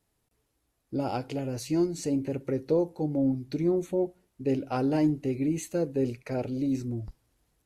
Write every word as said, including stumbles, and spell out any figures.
La aclaración se interpretó como un triunfo del ala integrista del carlismo.